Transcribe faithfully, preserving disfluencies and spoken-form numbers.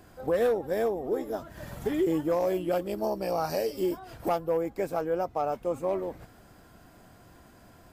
Veo, veo, oiga, y yo, y yo ahí mismo me bajé y cuando vi que salió el aparato solo,